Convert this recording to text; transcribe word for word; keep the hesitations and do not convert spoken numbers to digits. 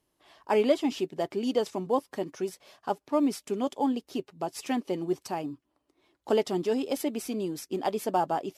a relationship that leaders from both countries have promised to not only keep but strengthen with time. Colette Njohi, S A B C News in Addis Ababa, Ethiopia.